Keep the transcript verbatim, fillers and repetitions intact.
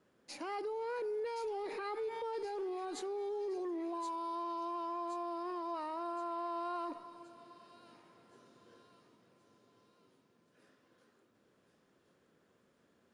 أشهد أن محمدا رسول الله.